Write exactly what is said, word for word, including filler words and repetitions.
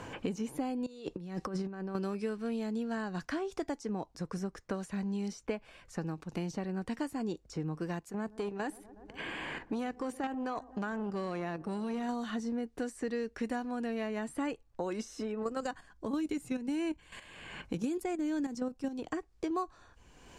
実際に宮古島の農業分野には若い人たちも続々と参入して、そのポテンシャルの高さに注目が集まっています。宮古産のマンゴーやゴーヤをはじめとする果物や野菜、美味しいものが多いですよね。現在のような状況にあっても、